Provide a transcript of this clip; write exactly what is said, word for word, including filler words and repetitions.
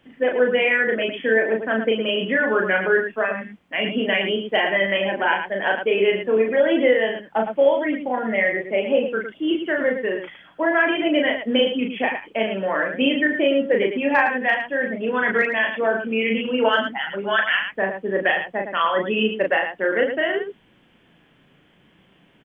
that were there to make sure it was something major were numbers from nineteen ninety-seven. They had last been updated. So we really did a, a full reform there to say, hey, for key services, we're not even going to make you check anymore. These are things that if you have investors and you want to bring that to our community, we want them. We want access to the best technologies, the best services.